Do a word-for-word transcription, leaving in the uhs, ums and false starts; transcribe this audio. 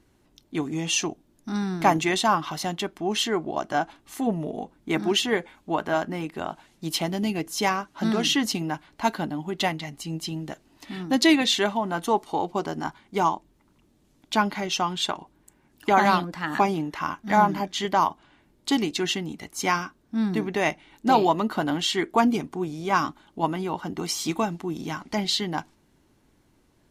有约束。嗯，感觉上好像这不是我的父母，也不是我的那个以前的那个家，嗯、很多事情呢，他可能会战战兢兢的。嗯，那这个时候呢，做婆婆的呢，要张开双手，要让欢迎他，欢迎他，要让他知道、嗯、这里就是你的家。嗯，对不对？那我们可能是观点不一样，我们有很多习惯不一样，但是呢，